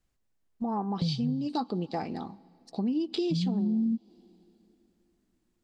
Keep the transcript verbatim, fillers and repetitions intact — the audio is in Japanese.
まあまあ、うんうん。心理学みたいな、コミュニケーうーションん。